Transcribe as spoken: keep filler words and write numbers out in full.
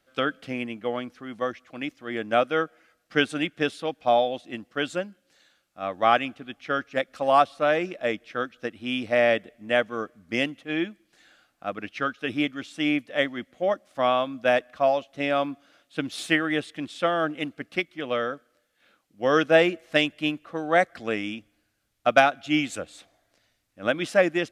thirteen and going through verse twenty-three, another prison epistle. Paul's in prison, uh, writing to the church at Colossae, a church that he had never been to, uh, but a church that he had received a report from that caused him some serious concern. In particular, were they thinking correctly about Jesus? And let me say this